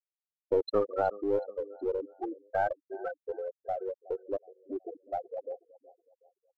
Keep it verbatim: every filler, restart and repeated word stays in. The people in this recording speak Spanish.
Esos rápidos quieren pulsar y mantener varias teclas y varias.